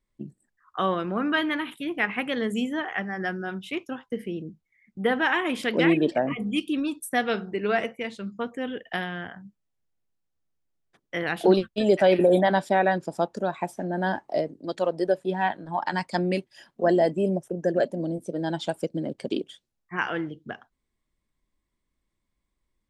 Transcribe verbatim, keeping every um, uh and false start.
اه المهم بقى ان انا احكي لك على حاجه لذيذه. انا لما مشيت رحت فين؟ ده بقى قولي هيشجعك. لي طيب. هديكي مية سبب دلوقتي عشان خاطر آه آه، عشان قولي خاطر لي طيب، لان انا فعلا في فتره حاسه ان انا آه، متردده فيها ان هو انا اكمل، ولا دي المفروض ده الوقت المناسب ان انا اشفت من الكارير. هقول لك بقى.